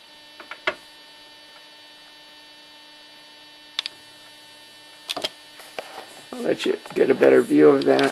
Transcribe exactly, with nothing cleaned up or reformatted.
I'll let you get a better view of that.